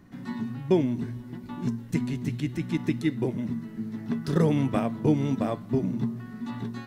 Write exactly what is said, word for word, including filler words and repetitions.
Boom, tiki tiki tiki tiki boom, tromba, bomba, boom.